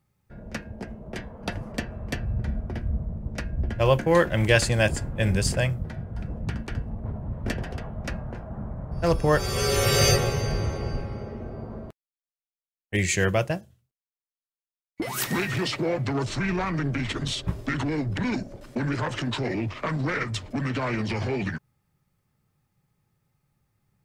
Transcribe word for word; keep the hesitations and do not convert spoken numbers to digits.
Teleport? I'm guessing that's in this thing. Teleport. Are you sure about that? Rapier Squad, there are three landing beacons. They glow blue when we have control, and red when the Gaians are holding.